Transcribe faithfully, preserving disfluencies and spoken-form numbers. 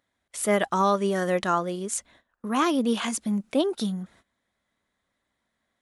said all the other dollies. "Raggedy has been thinking."